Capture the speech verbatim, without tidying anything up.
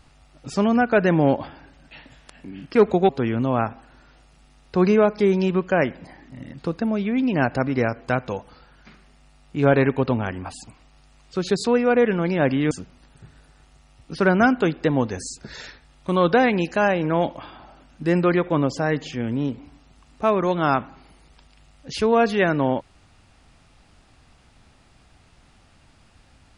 その中でも今日ここというのはとりわけ意義深い、とても有意義な旅であったと言われることがあります。そしてそう言われるのには理由です。それは何と言ってもです。このだいにかいの伝道旅行の最中にパウロが小アジアの